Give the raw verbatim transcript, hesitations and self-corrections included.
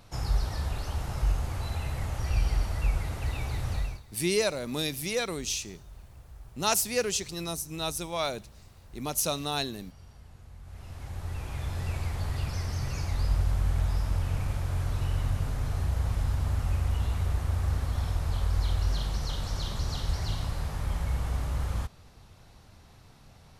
Вера, мы верующие. Нас, верующих, не называют эмоциональными.